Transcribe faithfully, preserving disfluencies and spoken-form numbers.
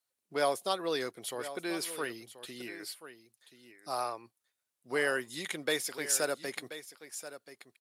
well, it's not really open source, well, but it is really free, source, to use, free to use. Um, where um, you can basically set up a, com- basically set up a computer.